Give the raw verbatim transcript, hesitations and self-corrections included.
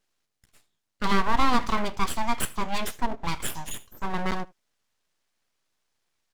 Elabora la tramitació d'expedients complexos, fonamentalment